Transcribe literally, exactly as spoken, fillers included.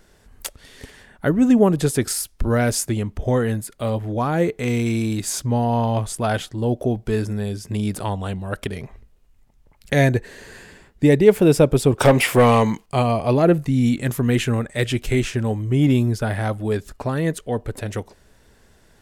I really want to just express the importance of why a small slash local business needs online marketing. And the idea for this episode comes from uh, a lot of the informational and educational meetings I have with clients or potential clients.